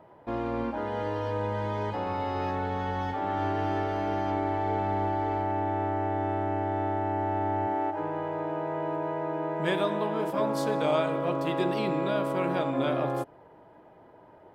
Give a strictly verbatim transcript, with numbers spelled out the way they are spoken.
Medan de befann sig där var tiden inne för henne att